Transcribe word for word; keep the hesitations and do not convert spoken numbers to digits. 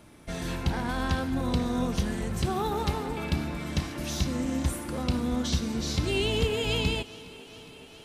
A może to wszystko się śni?